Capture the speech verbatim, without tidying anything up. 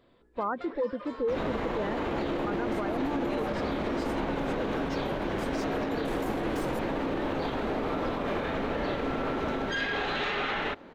பாட்டு போட்டுட்டு பேர் கொடுத்துட்டேன். ஆனால் பயமா இருக்கு.